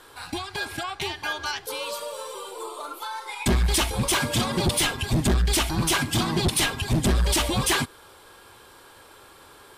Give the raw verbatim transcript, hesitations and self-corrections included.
Quando sobe é no batismo.